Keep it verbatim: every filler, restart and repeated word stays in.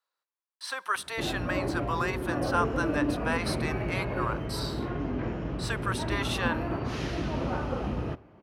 Superstition means a belief in something that's based in ignorance. Superstition